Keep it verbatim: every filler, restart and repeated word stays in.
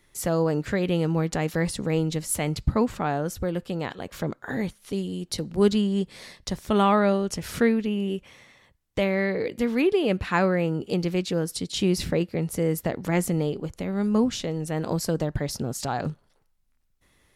So when creating a more diverse range of scent profiles, we're looking at like from earthy to woody to floral to fruity. They're, they're really empowering individuals to choose fragrances that resonate with their emotions and also their personal style.